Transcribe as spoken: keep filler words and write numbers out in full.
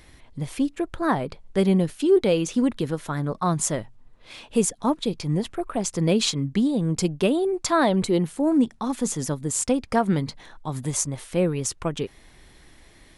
Lafitte replied that in a few days he would give a final answer, his object in this procrastination being to gain time to inform the officers of the state government of this nefarious project.